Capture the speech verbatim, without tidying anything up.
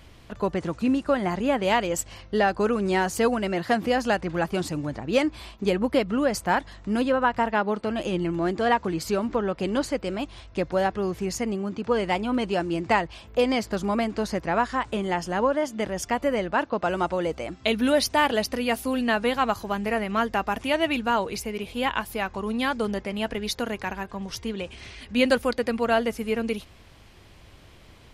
petroquímico en la ría de Ares, La Coruña. Según emergencias, la tripulación se encuentra bien y el buque Blue Star no llevaba carga a bordo en el momento de la colisión, por lo que no se teme que pueda producirse ningún tipo de daño medioambiental. En estos momentos se trabaja en las labores de rescate del barco. Paloma Poblete. El Blue Star, la estrella azul, navega bajo bandera de Malta, partía de Bilbao y se dirigía hacia Coruña, donde tenía previsto recargar combustible. Viendo el fuerte temporal, decidieron dirigir